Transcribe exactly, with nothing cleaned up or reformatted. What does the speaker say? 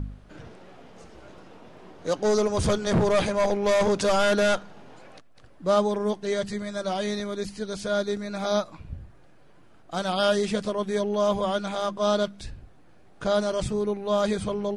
يقول المصنف رحمه الله تعالى: باب الرقية من العين والاستغسال منها. عن عائشة رضي الله عنها قالت: كان رسول الله صلى الله